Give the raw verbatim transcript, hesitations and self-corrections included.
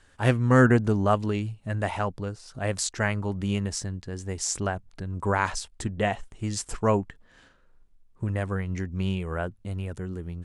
I have murdered the lovely and the helpless. I have strangled the innocent as they slept and grasped to death his throat, who never injured me or any other living